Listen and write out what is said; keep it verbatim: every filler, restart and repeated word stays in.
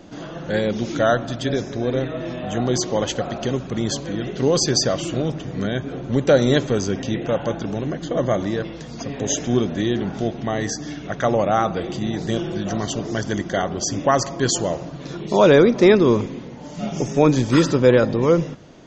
é, do cargo de diretora de uma escola, acho que é Pequeno Príncipe. Ele trouxe esse assunto, né, muita ênfase aqui para a tribuna. Como é que o senhor avalia essa postura dele, um pouco mais acalorada aqui, dentro de um assunto mais delicado, assim, quase que pessoal? Olha, eu entendo o ponto de vista do vereador.